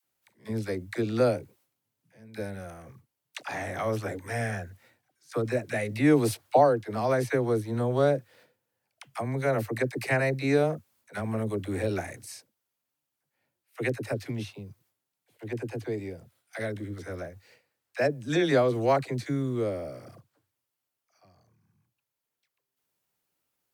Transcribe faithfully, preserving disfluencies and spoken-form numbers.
He was like, good luck. And then um, I, I was like, man. So that the idea was sparked, and all I said was, you know what? I'm going to forget the can idea, and I'm going to go do headlights. Forget the tattoo machine. Forget the tattoo idea. I got to do people's headlights. That literally, I was walking to... Uh,